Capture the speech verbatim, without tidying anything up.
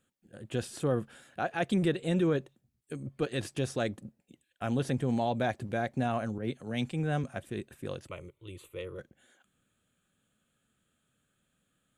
just sort of, I, I can get into it, but it's just like, I'm listening to them all back to back now and ra ranking them. I feel, feel it's my least favorite.